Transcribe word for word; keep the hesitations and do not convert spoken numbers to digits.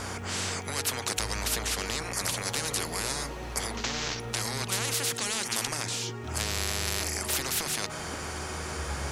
הוא עצמו כתב על נושאים שונים, אנחנו יודעים את זה, הוא היה דעות, הוא היה איש אסכולות ממש, פילוסופיות.